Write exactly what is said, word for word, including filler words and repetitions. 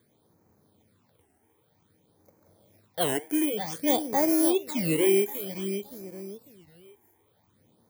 Отлично ориентируюсь.